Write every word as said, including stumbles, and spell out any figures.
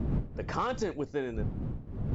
the content within it